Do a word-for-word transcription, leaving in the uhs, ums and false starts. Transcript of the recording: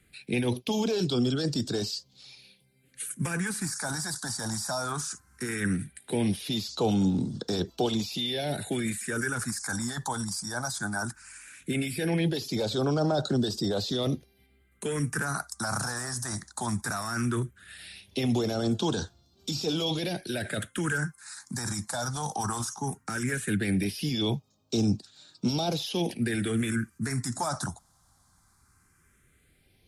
En octubre del dos mil veintitrés, varios fiscales especializados eh, con, fis, con eh, Policía Judicial de la Fiscalía y Policía Nacional inician una investigación, una macroinvestigación contra las redes de contrabando en Buenaventura. Y se logra la captura de Ricardo Orozco, alias El Bendecido, en marzo del dos mil veinticuatro.